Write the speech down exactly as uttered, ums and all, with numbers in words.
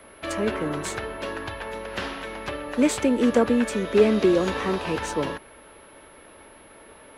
Tokens. Listing E W T B N B on PancakeSwap.